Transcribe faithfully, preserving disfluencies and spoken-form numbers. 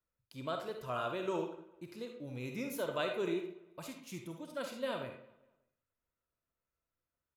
गिमांतले थळावे लोक इतले उमेदीन सरबाय करीत अशें चिंतूंकच नाशिल्लें हावें.